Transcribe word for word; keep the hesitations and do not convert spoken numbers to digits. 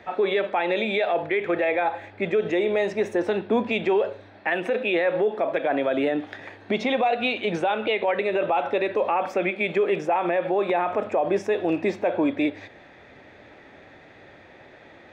आपको ये फाइनली ये अपडेट हो जाएगा कि जो जेईई मेंस की सेशन टू की जो आंसर की है वो कब तक आने वाली है। पिछली बार की एग्ज़ाम के अकॉर्डिंग अगर बात करें तो आप सभी की जो एग्ज़ाम है वो यहाँ पर चौबीस से उनतीस तक हुई थी।